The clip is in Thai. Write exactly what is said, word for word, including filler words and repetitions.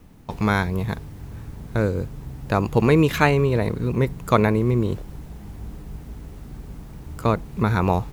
ออกมาอย่างเงี้ยฮะเออแต่ผมไม่มีไข้ไม่มีอะไรไม่ก่อนหน้านี้ไม่มีก็มาหาหมอ